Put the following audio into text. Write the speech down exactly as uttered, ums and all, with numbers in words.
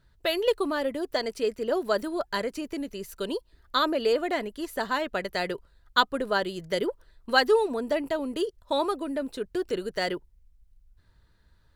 పెండ్లికుమారుడు తన చేతిలో వధువు అరచేతిని తీసుకుని ఆమె లేవడానికి సహాయపడతాడు అప్పుడు వారు ఇద్దరూ, వధువు ముందంట ఉండి హోమగుండం చుట్టూ తిరుగుతారు.